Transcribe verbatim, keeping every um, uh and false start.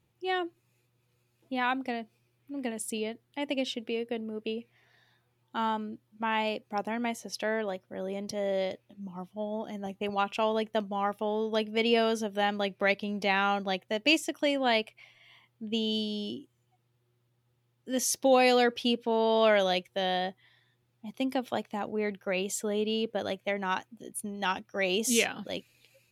Yeah, yeah, I'm gonna I'm gonna see it. I think it should be a good movie. Um, my brother and my sister are, like, really into Marvel, and, like, they watch all, like, the Marvel, like, videos of them, like, breaking down, like, the basically, like, the the spoiler people, or, like, the I think of, like, that weird Grace lady, but, like, they're not it's not Grace. Yeah. Like,